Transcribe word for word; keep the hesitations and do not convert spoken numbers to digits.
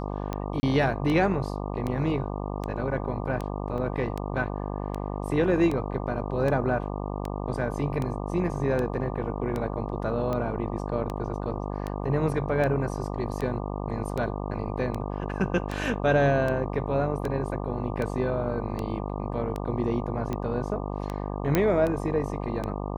Y ya, digamos que mi amigo se logra comprar todo aquello, va. Si yo le digo que para poder hablar, o sea, sin, que, sin necesidad de tener que recurrir a la computadora, abrir Discord, esas cosas, tenemos que pagar una suscripción mensual a Nintendo para que podamos tener esa comunicación y por, con videíto más y todo eso, mi amigo me va a decir ahí sí que ya no.